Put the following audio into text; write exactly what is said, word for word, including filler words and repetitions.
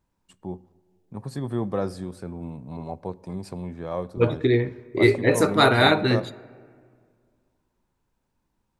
Tipo, não consigo ver o Brasil sendo um- uma potência mundial e tudo Pode mais. crer. Eu acho E que o essa problema é parada, exatamente a.